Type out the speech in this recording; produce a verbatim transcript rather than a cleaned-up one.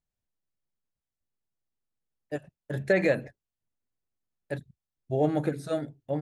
ارتجل. ار- وام كلثوم،